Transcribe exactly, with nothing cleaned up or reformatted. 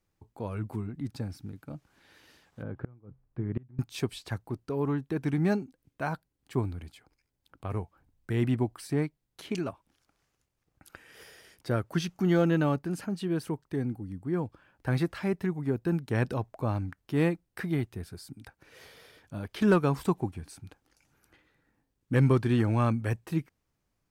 얼굴 있지 않습니까? 에, 그런 것들이 눈치 없이 자꾸 떠오를 때 들으면 딱 좋은 노래죠. 바로 베이비복스의 킬러. 자, 구십구 년에 나왔던 삼 집에 수록된 곡이고요. 당시 타이틀곡이었던 Get Up과 함께 크게 히트했었습니다. 아, 킬러가 후속곡이었습니다. 멤버들이 영화 매트릭스